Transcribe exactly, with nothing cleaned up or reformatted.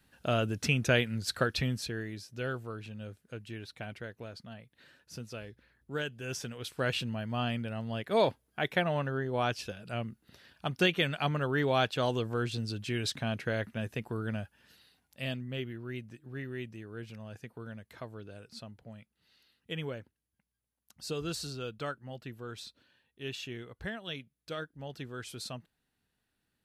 uh, the Teen Titans cartoon series, their version of, of Judas Contract last night, since I read this and it was fresh in my mind, and I'm like, oh, I kind of want to rewatch that. Um, I'm thinking I'm going to rewatch all the versions of Judas Contract, and I think we're going to, and maybe read the, reread the original. I think we're going to cover that at some point. Anyway, so this is a Dark Multiverse issue. Apparently, Dark Multiverse was something